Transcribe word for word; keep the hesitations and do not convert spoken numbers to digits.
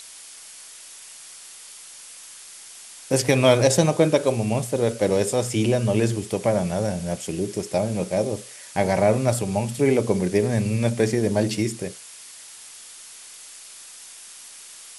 Es que no, eso no cuenta como Monster, pero eso a Sila no les gustó para nada, en absoluto, estaban enojados. Agarraron a su monstruo y lo convirtieron en una especie de mal chiste.